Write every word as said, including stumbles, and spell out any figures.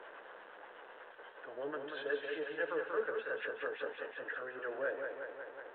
The woman said she had never heard of such a person and hurried away.